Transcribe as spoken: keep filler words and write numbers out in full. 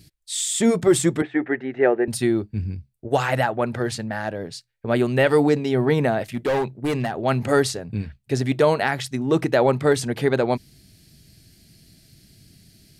super, super, super detailed into mm-hmm. why that one person matters and why you'll never win the arena if you don't win that one person. Because mm. if you don't actually look at that one person or care about that one